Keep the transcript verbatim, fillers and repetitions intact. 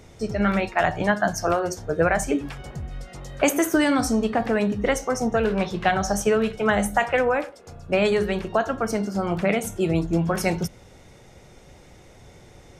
en América Latina tan solo después de Brasil. Este estudio nos indica que veintitrés por ciento de los mexicanos ha sido víctima de stalkerware, de ellos veinticuatro por ciento son mujeres y veintiuno por ciento